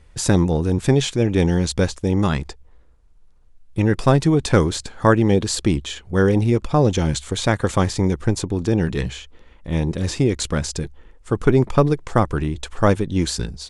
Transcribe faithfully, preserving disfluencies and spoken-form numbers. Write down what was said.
assembled and finished their dinner as best they might. In reply to a toast, Hardy made a speech wherein he apologized for sacrificing the principal dinner dish and, as he expressed it, for putting public property to private uses.